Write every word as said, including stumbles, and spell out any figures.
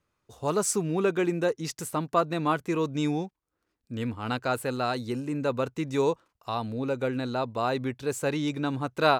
ಹೊಲಸು ಮೂಲಗಳಿಂದ ಇಷ್ಟ್ ಸಂಪಾದ್ನೆ ಮಾಡ್ತಿರೋದ್ ನೀವು? ನಿಮ್ ಹಣಕಾಸೆಲ್ಲ ಎಲ್ಲಿಂದ ಬರ್ತಿದ್ಯೋ ಆ ಮೂಲಗಳ್ನೆಲ್ಲ ಬಾಯ್ಬಿಟ್ರೆ ಸರಿ ಈಗ್ ನಮ್ಹತ್ರ.